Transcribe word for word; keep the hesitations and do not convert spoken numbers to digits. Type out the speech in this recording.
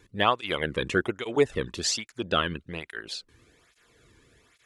Now the young inventor could go with him to seek the diamond makers.